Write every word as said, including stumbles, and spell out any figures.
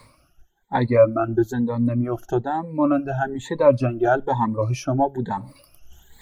اگر من به زندان نمی افتادم مانند همیشه در جنگل به همراه شما بودم.